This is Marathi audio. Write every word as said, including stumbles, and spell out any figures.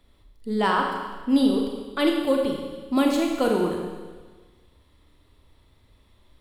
लाख, नियुत आणि कोटी म्हणजे करोड.